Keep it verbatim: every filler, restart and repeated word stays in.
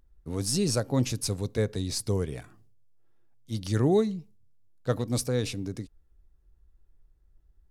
Вот здесь закончится вот эта история. И герой, как вот в настоящем детективе,